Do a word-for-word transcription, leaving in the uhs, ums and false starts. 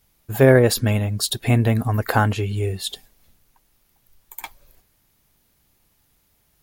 Various meanings depending on the kanji used.